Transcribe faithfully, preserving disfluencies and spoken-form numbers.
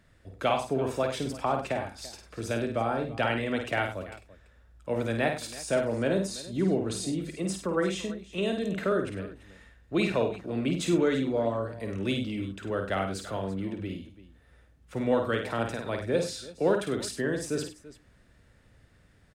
Gospel Reflections Podcast, presented by Dynamic Catholic. Over the next several minutes, you will receive inspiration and encouragement we hope will meet you where you are and lead you to where God is calling you to be. For more great content like this, or to experience this